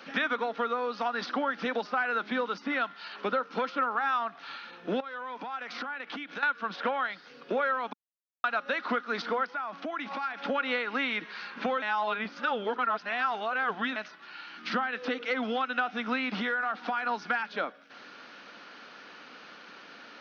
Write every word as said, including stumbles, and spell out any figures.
Difficult for those on the scoring table side of the field to see them, but they're pushing around Warrior Robotics, trying to keep them from scoring. Warrior Robotics up, they quickly score. It's now a forty-five twenty-eight lead for now, and he's still working us now. Let our Remnants trying to take a one to nothing lead here in our finals matchup.